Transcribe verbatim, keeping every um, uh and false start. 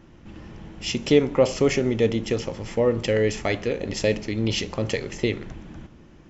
She came across social media details of a foreign terrorist fighter and decided to initiate contact with him